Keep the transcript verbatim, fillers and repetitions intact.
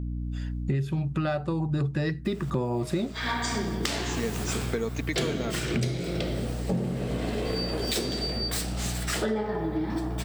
Es un plato de ustedes típico, ¿sí? Sí, es, es, pero típico de la... Hola, Camila.